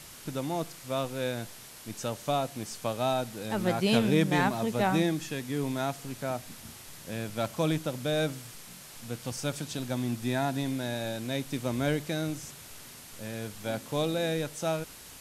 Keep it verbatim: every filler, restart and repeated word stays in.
קדמות כבר מצרפת, מספרד, מהקריבים, עבדים שהגיעו מאפריקה, והכל התערבב בתוספת של גם אינדיאנים, נייטיב אמריקאנס, והכל יצר